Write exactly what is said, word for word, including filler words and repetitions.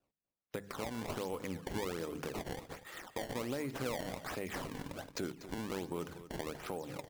The Commodore Imperial Depot, or later mutation to Inglewood, California.